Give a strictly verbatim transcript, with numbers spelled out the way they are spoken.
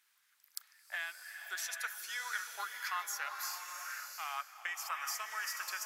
And there's just a few important concepts uh, based on the summary statistics